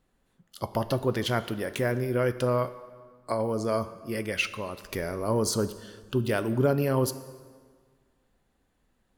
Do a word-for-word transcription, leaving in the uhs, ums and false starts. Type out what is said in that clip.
a patakot, és át tudjál kelni rajta, ahhoz a jeges kard kell. Ahhoz, hogy tudjál ugrani, ahhoz